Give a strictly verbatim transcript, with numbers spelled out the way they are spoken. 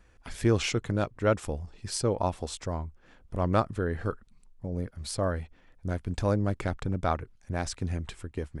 I feel shooken up dreadful. He's so awful strong. But I'm not very hurt. Only I'm sorry, and I've been telling my captain about it and asking him to forgive me.